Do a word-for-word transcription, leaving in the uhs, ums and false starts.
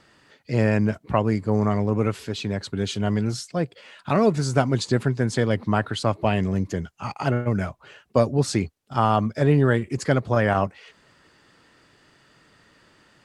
and probably going on a little bit of fishing expedition. I mean, it's like, I don't know if this is that much different than say like Microsoft buying LinkedIn. I, I don't know, but we'll see. Um, at any rate, it's going to play out.